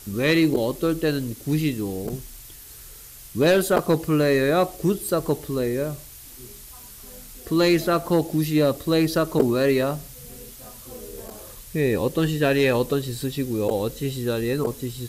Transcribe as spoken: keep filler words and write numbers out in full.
where이고 어떨 때는 good이죠. well soccer player야, good soccer player야? play soccer good이야, play soccer well이야? 예, 어떤 시 자리에 어떤 시 쓰시고요. 어찌 시 자리에는 어찌 시